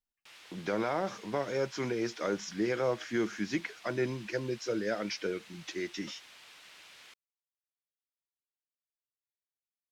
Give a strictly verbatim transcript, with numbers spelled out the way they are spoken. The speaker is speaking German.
Danach war er zunächst als Lehrer für Physik an den Chemnitzer Lehranstalten tätig.